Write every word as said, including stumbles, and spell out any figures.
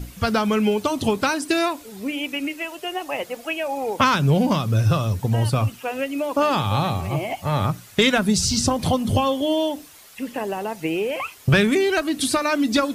Madame, le montant trop tard, cette heure? Oui, mais mais vous donner, ouais, débrouillez haut. Ah non, ah ben euh, comment ah, ça? Ah, ah, ah, ah. Et il avait six cent trente-trois euros. Tout ça là, l'avait? Ben oui, il avait tout ça là, midi à